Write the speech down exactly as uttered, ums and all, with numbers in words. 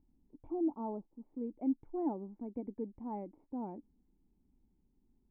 ten hours to sleep and twelve if I get a good tired start.